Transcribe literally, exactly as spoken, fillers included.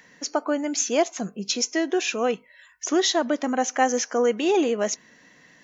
спокойным сердцем и чистой душой, слыша об этом рассказы с колыбели и воспитания.